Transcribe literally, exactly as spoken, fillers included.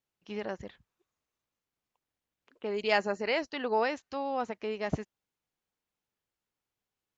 quisiera hacer? ¿Qué dirías? Hacer esto y luego esto, hasta que digas, "Es-